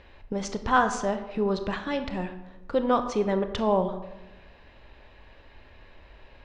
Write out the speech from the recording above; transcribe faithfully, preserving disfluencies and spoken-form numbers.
Mister Palliser, who was behind her, could not see them at all.